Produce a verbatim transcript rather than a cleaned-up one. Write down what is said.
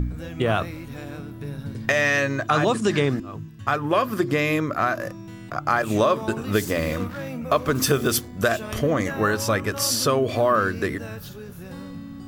Yeah. And I, I love the game though. I love the game. I I loved the game up until this that point where it's like it's so hard that you're